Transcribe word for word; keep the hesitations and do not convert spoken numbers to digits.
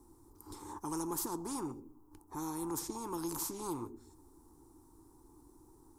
אבל המשאבים האנושיים, הרגשיים,